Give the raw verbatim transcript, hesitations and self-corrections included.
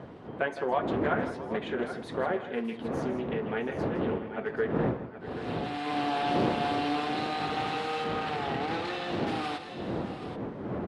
Thanks for watching, guys. Make sure to subscribe, and you can see me in my next video. Have a great day. Have a great day.